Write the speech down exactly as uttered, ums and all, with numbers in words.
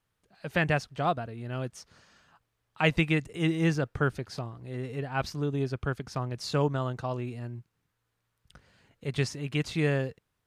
a fantastic job at it. You know, it's, I think it, it is a perfect song. It, it absolutely is a perfect song. It's so melancholy, and it just, it gets you,